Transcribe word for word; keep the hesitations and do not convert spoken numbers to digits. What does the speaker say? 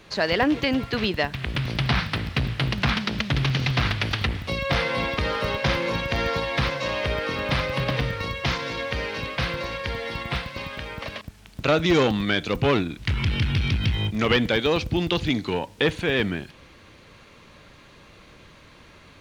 Adelante en tu vida. Radio Metropol noventa y dos punto cinco F M.